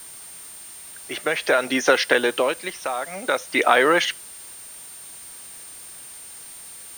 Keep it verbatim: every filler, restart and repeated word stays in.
Ich möchte an dieser Stelle deutlich sagen, dass die Irish